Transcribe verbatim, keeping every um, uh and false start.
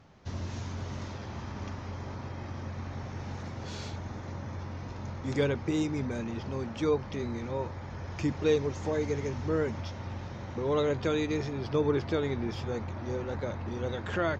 You gotta pay me, man. It's no joke thing, you know. Keep playing with fire, you're gonna get burned. But all I'm gonna tell you this is nobody's telling you this. Like you're like a you're like a crack.